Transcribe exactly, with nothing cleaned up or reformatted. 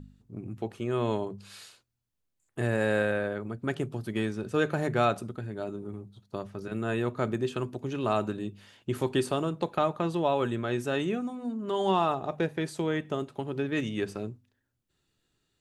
Um pouquinho. É, como é, como é que é em português? Sobrecarregado, sobrecarregado no que eu tava fazendo. Aí eu acabei deixando um pouco de lado ali. E foquei só no tocar o casual ali. Mas aí eu não, não a- aperfeiçoei tanto quanto eu deveria, sabe?